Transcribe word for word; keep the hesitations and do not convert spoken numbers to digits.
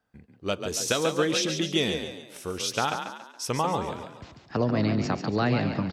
Let the celebration begin. First stop, Somalia. Hello, my name is Abdullah. I'm from